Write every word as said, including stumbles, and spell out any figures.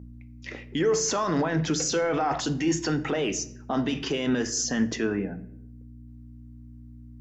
Your son went to serve at a distant place and became a centurion.